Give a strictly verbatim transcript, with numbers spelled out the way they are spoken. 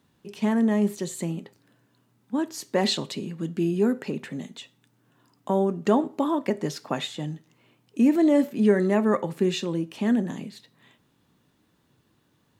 canonized a saint, what specialty would be your patronage? Oh, don't balk at this question, even if you're never officially canonized.